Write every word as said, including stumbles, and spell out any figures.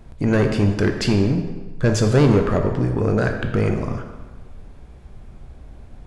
In nineteen thirteen, Pennsylvania probably will enact a Bain law.